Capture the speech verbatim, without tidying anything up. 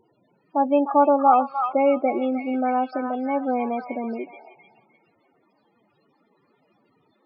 I've been called a lot of very bad names in my lifetime, but never an academic.